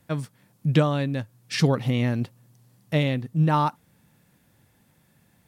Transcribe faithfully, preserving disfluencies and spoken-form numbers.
have done shorthand and not